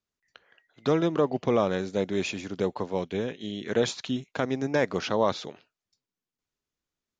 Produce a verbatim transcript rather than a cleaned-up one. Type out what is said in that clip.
"W dolnym rogu polany znajduje się źródełko wody i resztki kamiennego szałasu."